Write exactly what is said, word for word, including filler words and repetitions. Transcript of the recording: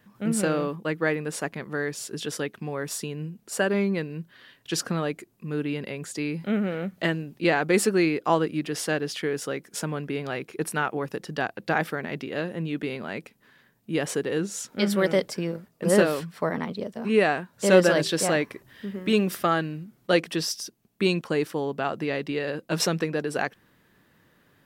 Mm-hmm. And so like writing the second verse is just like more scene setting and just kind of like moody and angsty. Mm-hmm. And yeah, basically all that you just said is true. Is like someone being like, it's not worth it to die, die for an idea, and you being like, yes, it is. It's mm-hmm. worth it to and live so, for an idea, though. Yeah. It so then like, it's just yeah. like mm-hmm. being fun, like just being playful about the idea of something that is actually.